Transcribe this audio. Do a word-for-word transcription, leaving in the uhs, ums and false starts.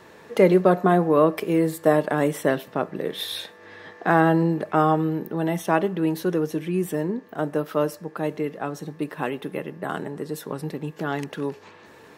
Tell you about my work is that I self-publish. And um, when I started doing so, there was a reason. Uh, the first book I did, I was in a big hurry to get it done, and there just wasn't any time to